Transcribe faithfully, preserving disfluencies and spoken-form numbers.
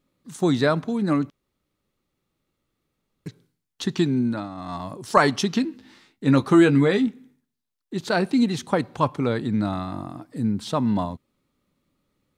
For example, you know, chicken, uh, fried chicken in a Korean way. It's, I think it is quite popular in, uh, in some uh,